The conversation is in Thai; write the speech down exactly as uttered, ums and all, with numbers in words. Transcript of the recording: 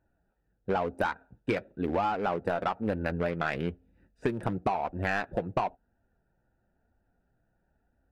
เราจะเก็บหรือว่าเราจะรับเงินนั้นไว้ไหมซึ่งคำตอบนะฮะผมตอบ